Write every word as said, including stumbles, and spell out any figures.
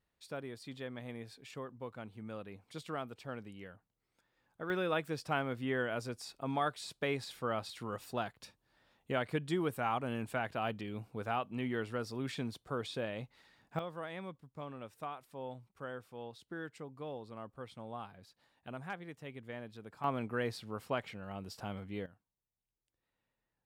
study of C J Mahaney's short book on humility, just around the turn of the year. I really like this time of year as it's a marked space for us to reflect. Yeah, I could do without, and in fact I do, without New Year's resolutions per se. However, I am a proponent of thoughtful, prayerful, spiritual goals in our personal lives, and I'm happy to take advantage of the common grace of reflection around this time of year.